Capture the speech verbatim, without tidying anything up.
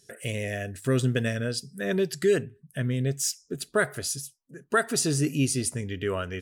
and frozen bananas, and it's good. I mean, it's it's breakfast. It's, breakfast is the easiest thing to do on these.